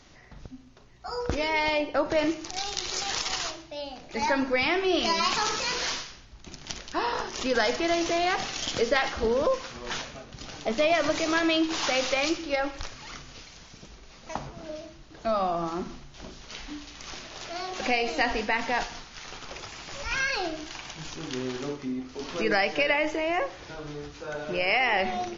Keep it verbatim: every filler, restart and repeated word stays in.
Open. Yay, open. open. It's from Grammy. Can I open? Do you like it, Isaiah? Is that cool? Isaiah, look at Mommy. Say thank you. Aww. Okay, Sethy, back up. Do you like it, Isaiah? Yeah.